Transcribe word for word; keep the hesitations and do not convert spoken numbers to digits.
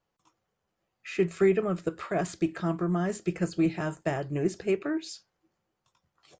Should freedom of the press be compromised because we have bad newspapers?